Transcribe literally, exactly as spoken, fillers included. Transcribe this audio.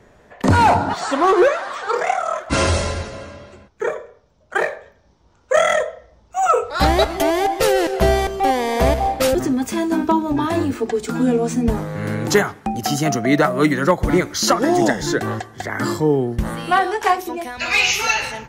什么？我怎么才能把我妈衣服过去回罗森呢？嗯，这样，你提前准备一段俄语的绕口令，上来就展示，然后。妈，我干什么？